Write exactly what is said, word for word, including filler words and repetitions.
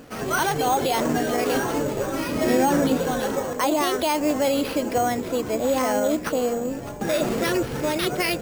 I don't know all the animals earlier. They're all really funny. I yeah. think everybody should go and see this yeah, show. Yeah, me too. There's some funny parts.